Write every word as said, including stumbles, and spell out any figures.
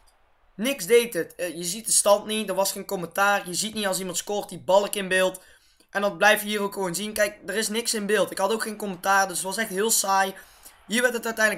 Niks deed het. Uh, je ziet de stand niet. Er was geen commentaar. Je ziet niet als iemand scoort die balk in beeld. En dat blijf je hier ook gewoon zien. Kijk, er is niks in beeld. Ik had ook geen commentaar. Dus het was echt heel saai. Hier werd het uiteindelijk